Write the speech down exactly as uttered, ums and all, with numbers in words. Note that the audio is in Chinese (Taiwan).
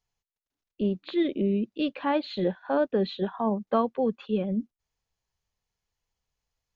以至于一开始喝的时候都不甜